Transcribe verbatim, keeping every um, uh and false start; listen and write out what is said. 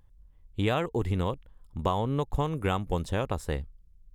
ইয়াৰ অধীনত বাৱন্নখন গ্ৰাম পঞ্চায়ত আছে।